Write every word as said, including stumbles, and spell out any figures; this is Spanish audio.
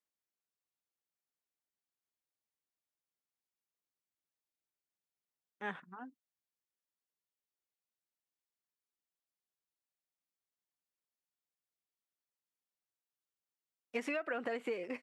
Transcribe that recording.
Ajá. Eso iba a preguntar si